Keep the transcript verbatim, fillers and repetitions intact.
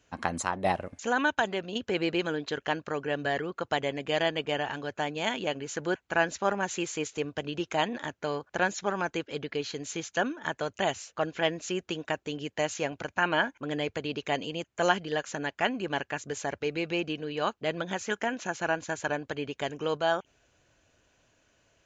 akan sadar. Selama pandemi, P B B meluncurkan program baru kepada negara-negara anggotanya yang disebut Transformasi Sistem Pendidikan atau Transformative Education System atau T E S. Konferensi tingkat tinggi T E S yang pertama mengenai pendidikan ini telah dilaksanakan di markas besar P B B di New York dan menghasilkan sasaran-sasaran pendidikan global